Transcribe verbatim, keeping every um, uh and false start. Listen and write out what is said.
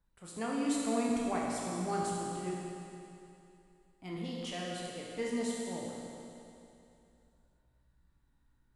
'Twas no use going twice when once would do, and he chose to get business forward.